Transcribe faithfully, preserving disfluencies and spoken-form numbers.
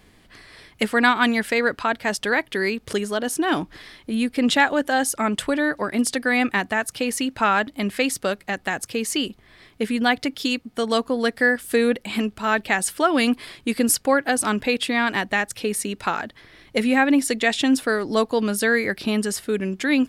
If we're not on your favorite podcast directory, please let us know. You can chat with us on Twitter or Instagram at That's K C Pod and Facebook at That's K C. If you'd like to keep the local liquor, food, and podcast flowing, you can support us on Patreon at That's K C Pod. If you have any suggestions for local Missouri or Kansas food and drink,